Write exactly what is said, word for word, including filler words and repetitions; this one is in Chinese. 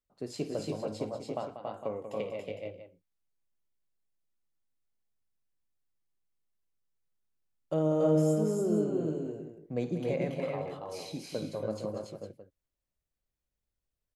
就七分钟的七分七八八 per km。呃，是每一 km 跑七分钟的七分七分。